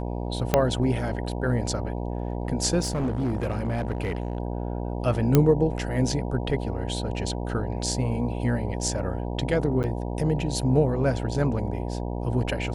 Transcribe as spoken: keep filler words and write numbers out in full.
so far as we have experience of it, consists on the view that I am advocating, of innumerable transient particulars such as occurrence, seeing, hearing, et cetera, together with images more or less resembling these, of which I shall